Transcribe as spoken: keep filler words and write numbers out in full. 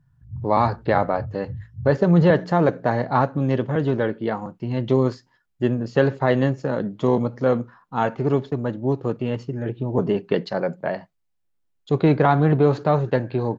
वाह क्या बात है। वैसे मुझे अच्छा लगता है आत्मनिर्भर जो लड़कियां होती हैं, जो जिन सेल्फ फाइनेंस, जो मतलब आर्थिक रूप से मजबूत होती हैं, ऐसी लड़कियों को देख के अच्छा लगता है। क्योंकि ग्रामीण व्यवस्था उस ढंग की हो